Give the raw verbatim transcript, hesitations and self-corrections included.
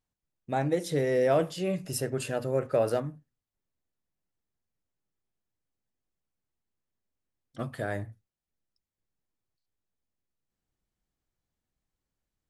Ma invece oggi ti sei cucinato qualcosa? Ok.